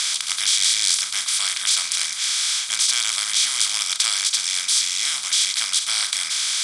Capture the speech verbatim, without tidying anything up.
because she sees the big fight or something. Instead of, I mean, she was one of the ties to the M C U, but she comes back and